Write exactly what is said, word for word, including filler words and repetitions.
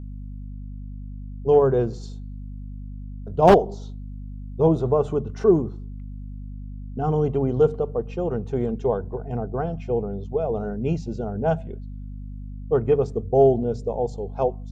Lord, as adults, those of us with the truth, not only do we lift up our children to you and to our and our grandchildren as well, and our nieces and our nephews, Lord, give us the boldness to also help